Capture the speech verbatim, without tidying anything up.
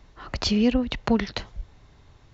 активировать пульт